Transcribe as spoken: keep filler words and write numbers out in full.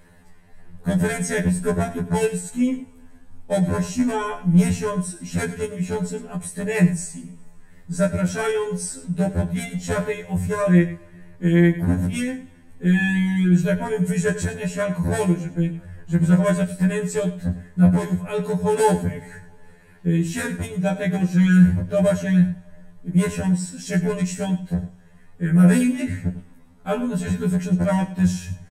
Konferencja Episkopatu Polski ogłosiła miesiąc sierpień miesiącem abstynencji, zapraszając do podjęcia tej ofiary yy, głównie, yy, że tak powiem, wyrzeczenia się alkoholu, żeby, żeby zachować abstynencję od napojów alkoholowych. Yy, sierpień, dlatego że to właśnie miesiąc szczególnych świąt maryjnych, albo na szczęście to jest ksiądz prałat też